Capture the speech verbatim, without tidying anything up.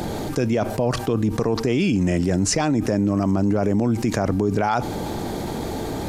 di apporto di proteine. Gli anziani tendono a mangiare molti carboidrati